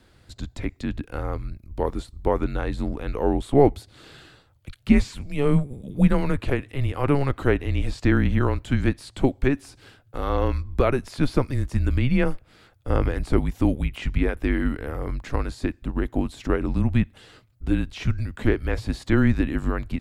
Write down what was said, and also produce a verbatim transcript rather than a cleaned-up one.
detected um, by the by the nasal and oral swabs. I guess, you know, we don't want to create any. I don't want to create any hysteria here on Two Vets Talk Pets, um, but it's just something that's in the media, um, and so we thought we should be out there um, trying to set the record straight a little bit. That it shouldn't create mass hysteria. That everyone gets